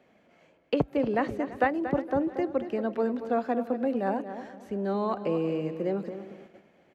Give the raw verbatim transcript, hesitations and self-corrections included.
Este enlace es tan importante porque no podemos trabajar en forma aislada, sino eh, tenemos que